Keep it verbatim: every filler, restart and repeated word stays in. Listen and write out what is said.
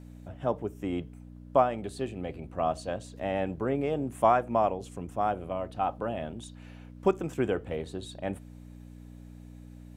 help with the buying decision-making process and bring in five models from five of our top brands, put them through their paces, and